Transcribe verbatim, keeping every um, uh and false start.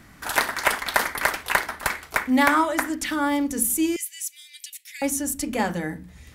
Now is the time to seize this moment of crisis together